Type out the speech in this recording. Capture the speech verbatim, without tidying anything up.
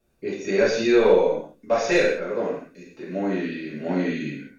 este, ha sido, va a ser, perdón, este, muy, muy